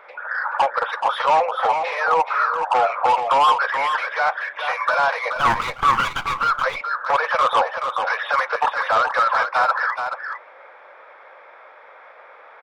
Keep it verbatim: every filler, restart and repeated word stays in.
con persecución, con miedo, con, con todo lo que significa sembrar en este momento del país, por esa razón, precisamente porque saben que van a estar